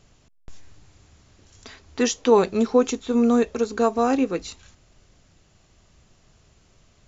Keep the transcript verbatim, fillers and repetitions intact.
ты что не хочет со мной разговаривать